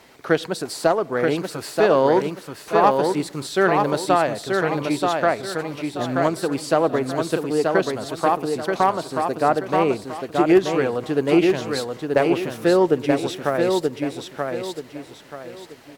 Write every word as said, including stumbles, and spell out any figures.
Christmas is celebrating Christmas fulfilled, is fulfilled prophecies concerning prophecies the Messiah, concerning, concerning Jesus Christ, concerning Jesus and Christ. Ones that we celebrate specifically at Christmas, prophecies, promises that God had made to Israel and to the nations that were fulfilled in Jesus Christ.